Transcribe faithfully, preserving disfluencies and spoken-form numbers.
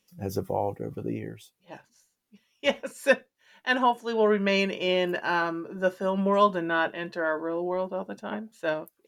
has evolved over the years. Yes. Yes. And hopefully we'll remain in um, the film world and not enter our real world all the time. So